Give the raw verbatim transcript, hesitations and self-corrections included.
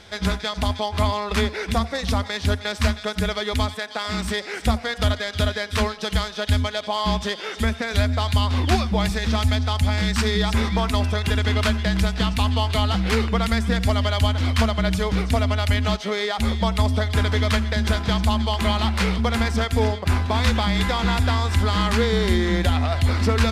Je tiens pas mon galerie, ça fait jamais je ne sais que tu le veuilles pas cette ainsi. Ça fait de la dent, de la dent, soul, je viens, je n'aime le party. Mais c'est lève ta main, ouais, boy, c'est jamais ta princi. Mon nom c'est de big bend, je tiens pas mon galerie. But I may say, follow me the one, follow me the two, follow me the me no tree. Mon nom c'est de big bend, je tiens pas mon galerie. But I may say, boom, bye bye, dans la dance floor.